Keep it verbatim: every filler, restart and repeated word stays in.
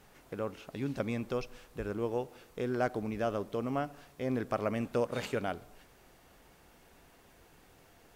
en los ayuntamientos, desde luego en la comunidad autónoma, en el Parlamento regional.